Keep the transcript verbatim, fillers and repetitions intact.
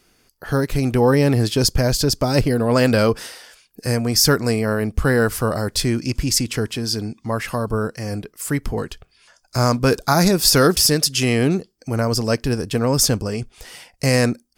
Hurricane Dorian has just passed us by here in Orlando, and we certainly are in prayer for our two E P C churches in Marsh Harbor and Freeport. Um, but I have served since June when I was elected at the General Assembly, and